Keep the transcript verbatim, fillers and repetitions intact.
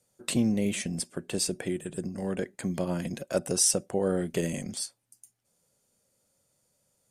Fourteen nations participated in Nordic combined at the Sapporo Games.